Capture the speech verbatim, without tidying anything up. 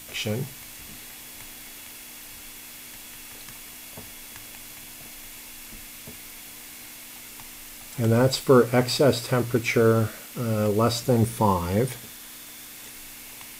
action. And that's for excess temperature uh, less than five.